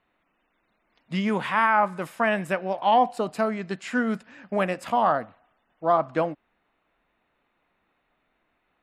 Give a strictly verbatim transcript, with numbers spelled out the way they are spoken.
Do you have the friends that will also tell you the truth when it's hard? Rob, don't